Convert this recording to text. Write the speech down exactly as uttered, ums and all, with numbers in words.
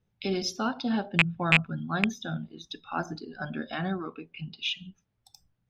It is thought to have been formed when limestone is deposited under anaerobic conditions.